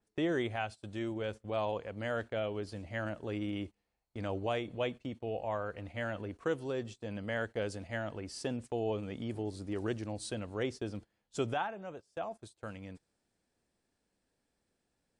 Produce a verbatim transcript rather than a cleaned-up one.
theory has to do with, well, America was inherently, you know, white white people are inherently privileged, and America is inherently sinful, and the evils of the original sin of racism. So that in of itself is turning into